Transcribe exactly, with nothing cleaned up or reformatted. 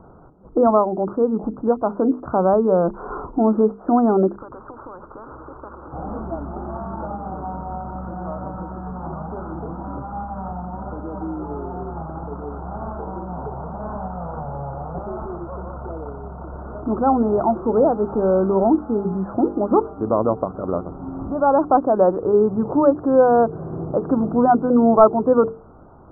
Et on va rencontrer du coup plusieurs personnes qui travaillent euh, en gestion et en exploitation forestière chez Paris. Donc là, on est en forêt avec euh, Laurent qui est bûcheron. Bonjour. Débardeur par câblage. Débardeur par câblage. Et du coup, est-ce que, euh, est-ce que vous pouvez un peu nous raconter votre